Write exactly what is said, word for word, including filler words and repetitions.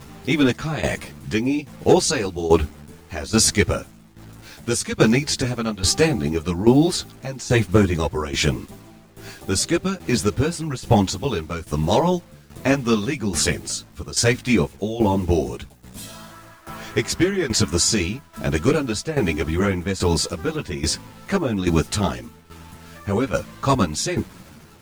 Even a kayak, dinghy or sailboard has a skipper. The skipper needs to have an understanding of the rules and safe boating operation. The skipper is the person responsible in both the moral and the legal sense for the safety of all on board. Experience of the sea and a good understanding of your own vessel's abilities come only with time. However, common sense